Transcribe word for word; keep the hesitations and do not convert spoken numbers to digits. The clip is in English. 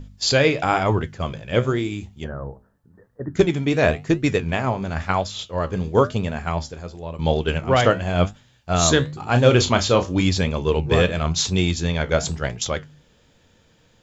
say I were to come in every, you know, it couldn't even be that. It could be that now I'm in a house, or I've been working in a house that has a lot of mold in it. I'm right. starting to have, um, I notice myself wheezing a little bit, right. and I'm sneezing. I've got some drainage. So I